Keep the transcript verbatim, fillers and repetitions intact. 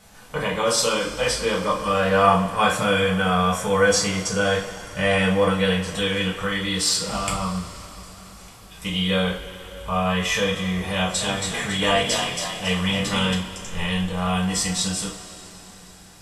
Okay guys, so basically I've got my um, iPhone uh, four S here today, and what I'm going to do in a previous um, video I showed you how to create a ringtone, and uh, in this instance